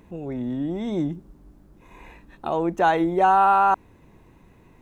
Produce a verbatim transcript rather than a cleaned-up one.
หุยเอาใจยาก